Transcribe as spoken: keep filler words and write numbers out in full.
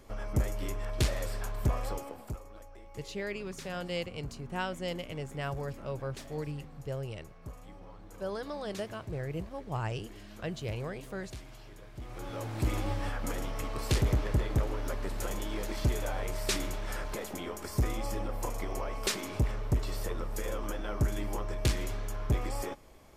The charity was founded in two thousand and is now worth over forty billion dollars. Bill and Melinda got married in Hawaii on January first.